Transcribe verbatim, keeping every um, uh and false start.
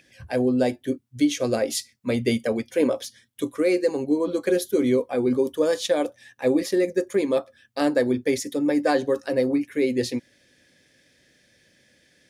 I would like to visualize my data with tree maps. To create them on Google Looker Studio, I will go to a chart, I will select the tree map, and I will paste it on my dashboard, and I will create this.